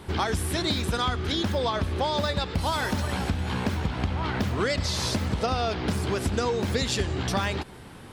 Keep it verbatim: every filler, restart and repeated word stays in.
Our cities and our people are falling apart. Rich thugs with no vision trying